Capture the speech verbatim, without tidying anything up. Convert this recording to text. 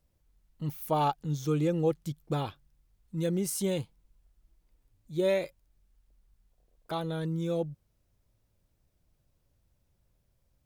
Nfa nzɔliɛ ngɔ tikpa niya mi siɛ yɛ kana niɔ